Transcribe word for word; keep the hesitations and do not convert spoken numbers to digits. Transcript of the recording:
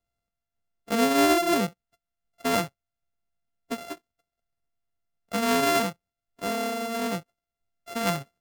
อืมค่ะอืมค่ะ